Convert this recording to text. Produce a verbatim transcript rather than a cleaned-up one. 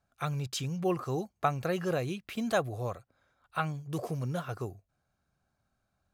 आंनिथिं बलखौ बांद्राय गोरायै फिन दाबुहर। आं दुखु मोननो हागौ।